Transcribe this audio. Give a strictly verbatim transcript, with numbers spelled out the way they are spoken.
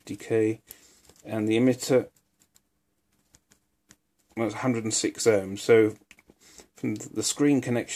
decay, and the emitter was one hundred six ohms. So from the screen connection